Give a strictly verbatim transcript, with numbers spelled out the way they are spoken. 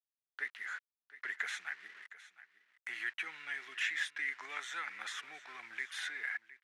таких прикосновений. Ее темные лучистые глаза на смуглом лице